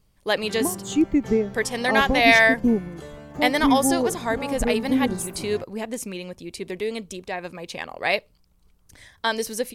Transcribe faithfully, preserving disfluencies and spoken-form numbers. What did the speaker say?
Let me just pretend they're not there. And then also it was hard because I even had YouTube. We had this meeting with YouTube. They're doing a deep dive of my channel, right? Um, this was a few